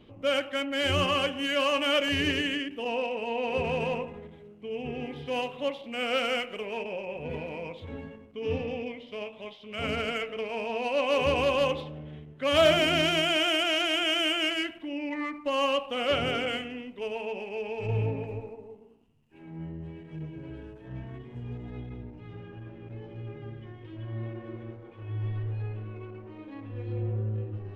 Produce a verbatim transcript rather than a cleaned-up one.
de que me hayan herido tus ojos negros, tus ojos negros, ¿qué culpa tengo?